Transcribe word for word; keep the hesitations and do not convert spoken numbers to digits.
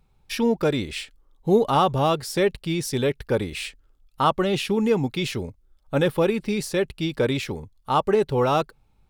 શું કરીશ, હું આ ભાગ સેટ કી સિલેક્ટ કરીશ, આપણે શૂન્ય મૂકીશું અને ફરીથી સેટ કી કરીશું આપણે થોડાક